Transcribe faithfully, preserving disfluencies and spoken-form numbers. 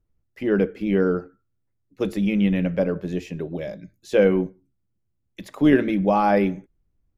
peer-to-peer puts the union in a better position to win. So it's clear to me why